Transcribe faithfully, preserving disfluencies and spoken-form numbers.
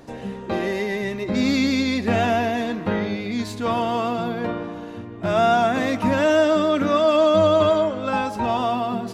in eat and be restored. I count all as lost